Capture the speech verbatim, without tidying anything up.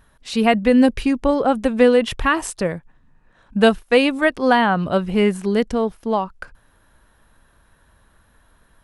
She had been the pupil of the village pastor, the favorite lamb of his little flock.